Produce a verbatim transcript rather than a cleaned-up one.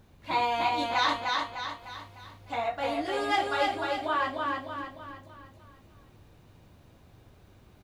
แผลอีกนะแผลไปเรื่อยไปทุกวัน